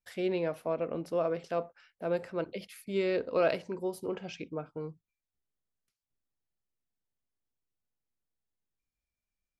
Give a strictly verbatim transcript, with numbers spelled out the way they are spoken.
Training erfordert und so, aber ich glaube, damit kann man echt viel oder echt einen großen Unterschied machen.